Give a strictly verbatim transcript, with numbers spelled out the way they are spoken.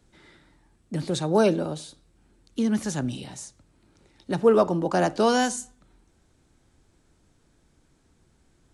de nuestros abuelos y de nuestras amigas. Las vuelvo a convocar a todas